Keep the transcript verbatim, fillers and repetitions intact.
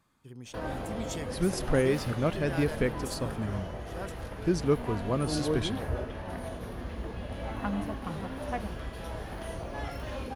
Smith's praise had not had the effect of softening him. His look was one of suspicion.